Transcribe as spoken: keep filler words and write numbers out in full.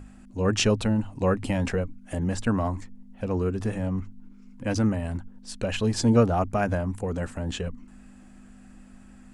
Lord Chiltern, Lord Cantrip, and Mister Monk had alluded to him as a man specially singled out by them for their friendship.